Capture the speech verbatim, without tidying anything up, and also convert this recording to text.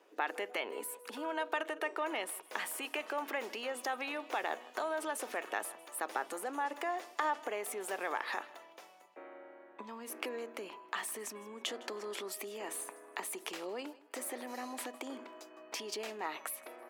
parte tenis y una parte tacones. Así que compra en D S W para todas las ofertas. Zapatos de marca a precios de rebaja. No es que vete, haces mucho todos los días. Así que hoy te celebramos a ti. T J Maxx.